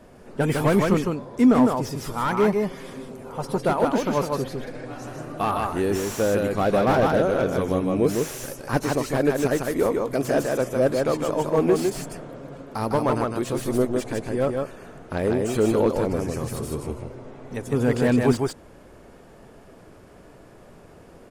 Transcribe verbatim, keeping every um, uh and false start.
Ja, und ich freue mich schon, schon immer auf diese Frage. Frage. Hast du da Autos schon rausgesucht? Ah, hier ist äh, die Qual der Wahl. Ne? Also, also man, man muss, hat es noch keine Zeit für, ganz ehrlich, das werde ich glaube ich auch noch nicht. Aber, Aber man, man hat durchaus die Möglichkeit hier, einen schönen Oldtimer sich auszusuchen. Jetzt muss ich erklären, wo